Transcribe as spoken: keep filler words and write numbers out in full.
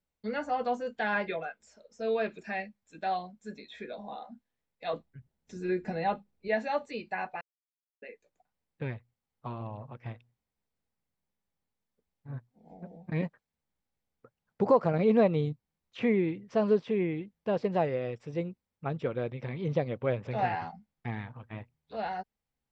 我那时候都是搭游览车，所以我也不太知道自己去的话要就是可能要也是要自己搭巴之类的吧。对，哦，OK，嗯，哦，哎，不过可能因为你去上次去到现在也时间蛮久的，你可能印象也不会很深刻。对啊，嗯，OK，对啊，